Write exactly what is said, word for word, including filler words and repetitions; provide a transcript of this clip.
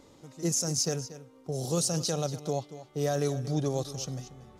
essentiel pour ressentir la victoire et aller au bout de votre chemin.